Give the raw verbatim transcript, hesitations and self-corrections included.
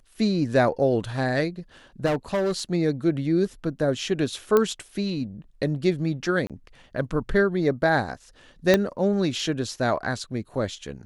Fee, thou old hag, thou callest me a good youth, but thou shouldest first feed and give me drink, and prepare me a bath, then only shouldest thou ask me question.